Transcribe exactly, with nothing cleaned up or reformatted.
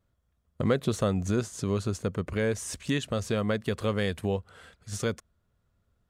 un mètre soixante-dix, tu vois, ça c'est à peu près six pieds, je pense que c'est un mètre quatre-vingt-trois. Ce serait